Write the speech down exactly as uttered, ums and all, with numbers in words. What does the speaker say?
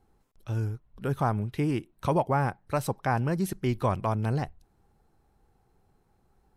เออด้วยความที่เขาบอกว่าประสบการณ์เมื่อยี่สิบปีก่อนตอนนั้นแหละ